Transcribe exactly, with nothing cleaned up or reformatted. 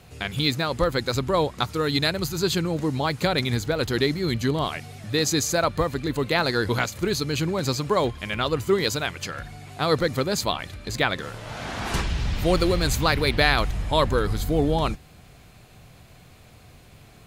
and he is now perfect as a bro after a unanimous decision over Mike Cutting in his Bellator debut in July. This is set up perfectly for Gallagher, who has three submission wins as a bro and another three as an amateur. Our pick for this fight is Gallagher. For the women's lightweight bout, Harper, who's four one,